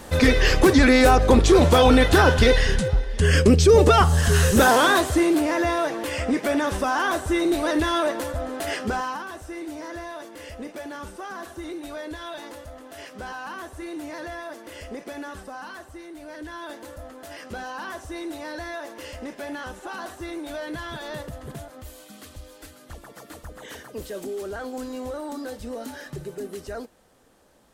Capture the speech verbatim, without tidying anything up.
Kwa ajili yako mchumba unitake mchumba, basi nielewe, nipe nafasi niwe nawe, basi nielewe, nipe nafasi niwe nawe, basi nielewe, nipe nafasi niwe nawe, basi nielewe, nipe nafasi niwe nawe. Mchaguo langu ni wewe, unajua kipenzi changu.